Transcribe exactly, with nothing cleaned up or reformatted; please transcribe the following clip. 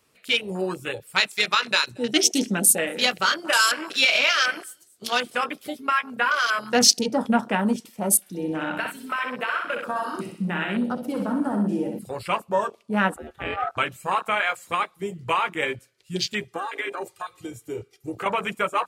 Jogginghose, falls wir wandern. Richtig, Marcel. Wir wandern? Ihr Ernst? Oh, ich glaube, ich kriege Magen-Darm. Das steht doch noch gar nicht fest, Lena. Dass ich Magen-Darm bekomme? Nein, ob wir wandern gehen. Frau Schaffmann? Ja. Mein Vater, er fragt wegen Bargeld. Hier steht Bargeld auf Packliste. Wo kann man sich das abholen?